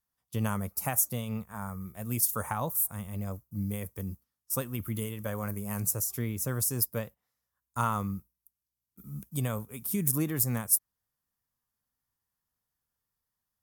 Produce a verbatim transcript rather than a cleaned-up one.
genomic testing, um, at least for health. I, I know may have been slightly predated by one of the ancestry services, but, um, you know, huge leaders in that.